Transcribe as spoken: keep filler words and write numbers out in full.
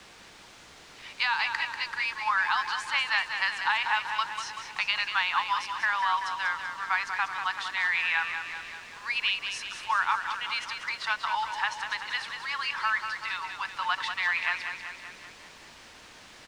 Yeah, I couldn't agree more. I'll just say that as I have looked, again, in my almost parallel to the Revised Common Lectionary um, readings for opportunities to preach on the Old Testament, it is really hard to do with the lectionary as we